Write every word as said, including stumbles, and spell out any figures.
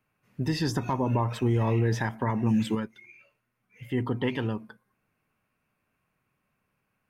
This is the pop up box we always have problems with. If you could take a look.